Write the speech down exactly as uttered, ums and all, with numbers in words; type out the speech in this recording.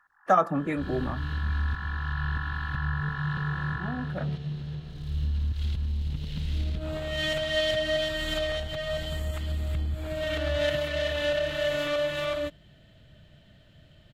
大同电锅吗 ？OK。